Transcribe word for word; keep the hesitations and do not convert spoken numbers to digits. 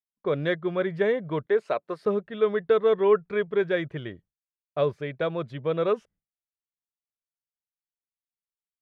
କନ୍ୟାକୁମାରୀ ଯାଏଁ ଗୋଟେ ସାତଶହ କିଲୋମିଟରର ରୋଡ଼୍ ଟ୍ରିପ୍‌ରେ ଯାଇଥିଲି, ଆଉ ସେଇଟା ମୋ' ଜୀବନର